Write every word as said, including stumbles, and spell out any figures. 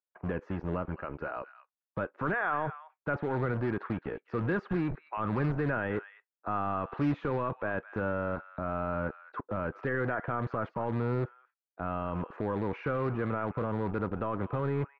that season eleven comes out. But for now, that's what we're going to do to tweak it. So this week on Wednesday night, uh, please show up at uh, uh, uh, stereo dot com slash bald move um, for a little show. Jim and I will put on a little bit of a dog and pony.